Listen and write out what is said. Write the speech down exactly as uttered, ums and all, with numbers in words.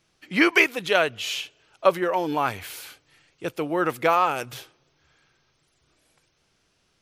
You be the judge of your own life. Yet the Word of God